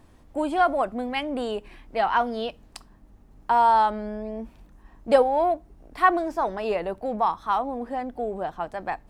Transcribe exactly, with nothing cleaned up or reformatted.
กูเชื่อบทมึงแม่งดีเดี๋ยวเอางี้เอ่อเดี๋ยวถ้ามึงส่งมาอีกเดี๋ยวกูบอกเขาว่ามึงเพื่อนกูเผื่อเขาจะแบบ